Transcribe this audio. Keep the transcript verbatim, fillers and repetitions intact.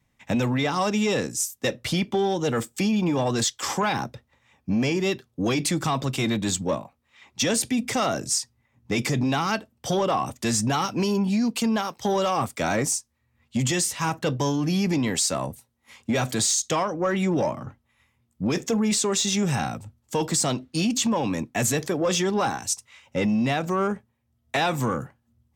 And the reality is that people that are feeding you all this crap made it way too complicated as well. Just because they could not pull it off does not mean you cannot pull it off, guys. You just have to believe in yourself. You have to start where you are with the resources you have, focus on each moment as if it was your last, and never, ever,